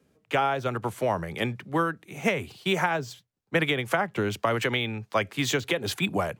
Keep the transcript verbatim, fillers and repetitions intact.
guys underperforming. And we're, hey, he has mitigating factors, by which I mean, like, he's just getting his feet wet.